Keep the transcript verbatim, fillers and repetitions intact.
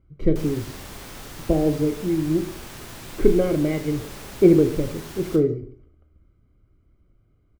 catches balls that you could not imagine anybody catches. It's crazy.